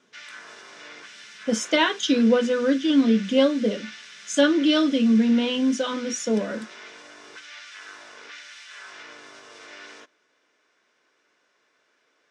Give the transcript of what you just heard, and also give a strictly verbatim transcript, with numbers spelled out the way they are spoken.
The statue was originally gilded. Some gilding remains on the sword.